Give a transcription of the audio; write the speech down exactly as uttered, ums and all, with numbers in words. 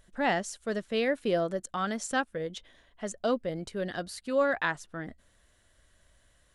Press for the fair field its honest suffrage has opened to an obscure aspirant.